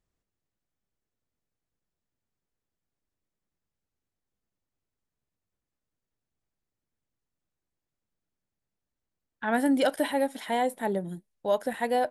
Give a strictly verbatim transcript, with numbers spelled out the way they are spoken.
عامة دي اكتر حاجة في الحياة عايزة اتعلمها، واكتر حاجة